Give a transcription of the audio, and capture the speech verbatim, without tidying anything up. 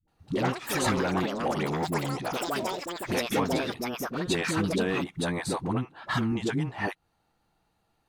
상당히 어려워 보입니다. 제 상자의 입장에서 보는 합리적인 핵.